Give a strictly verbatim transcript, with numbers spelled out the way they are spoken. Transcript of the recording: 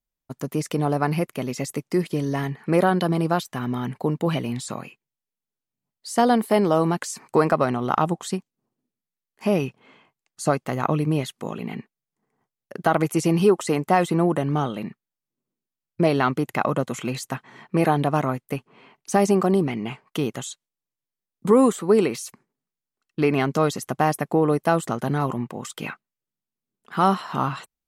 Otto tiskin olevan hetkellisesti tyhjillään, Miranda meni vastaamaan, kun puhelin soi. Salon Fen Lomax, kuinka voin olla avuksi? Hei, soittaja oli miespuolinen. Tarvitsisin hiuksiin täysin uuden mallin. Meillä on pitkä odotuslista, Miranda varoitti. Saisinko nimenne, kiitos. Bruce Willis. Linjan toisesta päästä kuului taustalta naurunpuuskia. Ha ha,